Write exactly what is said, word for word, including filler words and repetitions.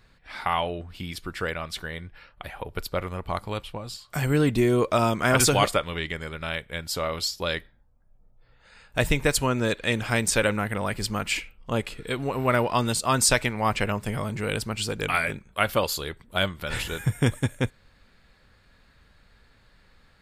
how he's portrayed on screen. I hope it's better than Apocalypse was. I really do. Um, I, I also just watched ha- that movie again the other night, and so I was like, I think that's one that, in hindsight, I'm not going to like as much. Like it, when I on this on second watch, I don't think I'll enjoy it as much as I did. I I fell asleep. I haven't finished it.